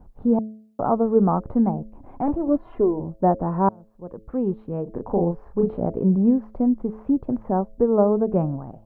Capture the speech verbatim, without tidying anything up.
He had no other remark to make, and he was sure that the house would appreciate the cause which had induced him to seat himself below the gangway.